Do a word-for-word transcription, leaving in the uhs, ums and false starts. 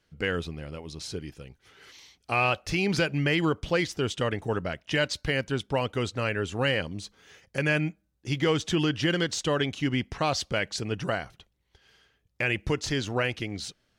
Bears in there. That was a city thing. Uh, teams that may replace their starting quarterback: Jets, Panthers, Broncos, Niners, Rams. And then he goes to legitimate starting Q B prospects in the draft. And he puts his rankings